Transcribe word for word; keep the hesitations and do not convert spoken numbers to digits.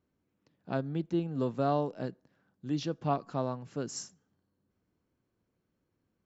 I'm meeting Lovell at Leisure Park Kallang first